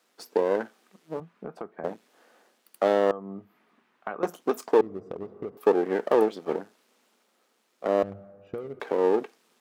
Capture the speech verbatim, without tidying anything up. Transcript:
Just there. Well, that's okay. Um, all right, let's let's close this up. Let's put a footer here. Oh, there's a footer. Uh, show the code.